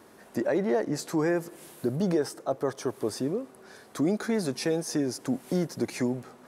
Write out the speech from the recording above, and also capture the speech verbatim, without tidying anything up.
The idea is to have the biggest aperture possible to increase the chances to eat the cube